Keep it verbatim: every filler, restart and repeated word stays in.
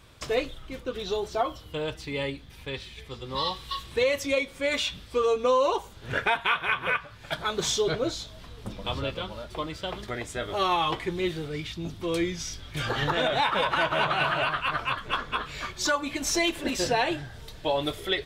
Stay, give the results out. thirty-eight fish for the north. thirty-eight fish for the north. And the southerners. How many done? twenty-seven? twenty-seven. Oh, commiserations, boys. So we can safely say... But on the flip